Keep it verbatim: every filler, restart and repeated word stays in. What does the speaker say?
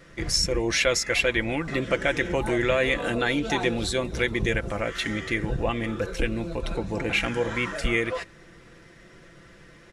Să așa de mult. Din păcate, podul Iulaie, înainte de muzeon, trebuie de reparat cimitirul. Oameni bătrâni nu pot coborî și am vorbit ieri